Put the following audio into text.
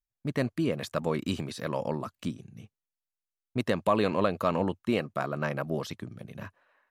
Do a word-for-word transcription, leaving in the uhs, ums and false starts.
Miten pienestä voi ihmiselo olla kiinni? Miten paljon olenkaan ollut tien päällä näinä vuosikymmeninä?